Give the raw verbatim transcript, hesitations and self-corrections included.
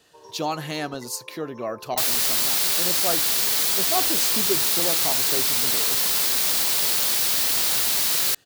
John Hamm as a security guard talking to someone. And it's like, it's not just stupid filler conversation either.